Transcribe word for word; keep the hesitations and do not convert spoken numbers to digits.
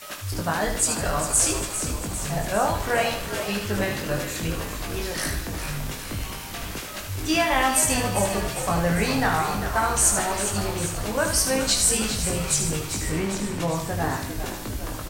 Aus der Welt die ganze Zeit. Ein Earl Grey mit einem Glöckchen. Tierärztin oder Ballerina, das wäre ihre Berufswunsch gewesen, wenn sie nicht gekündigt worden wäre.